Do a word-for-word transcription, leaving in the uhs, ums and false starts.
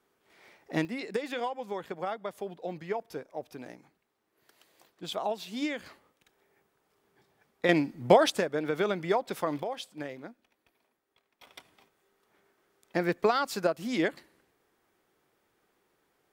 En die, deze robot wordt gebruikt bijvoorbeeld om biopten op te nemen. Dus als we hier een borst hebben en we willen een biopte van een borst nemen. En we plaatsen dat hier.